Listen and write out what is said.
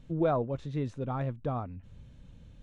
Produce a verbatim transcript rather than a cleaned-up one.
well what it is that I have done.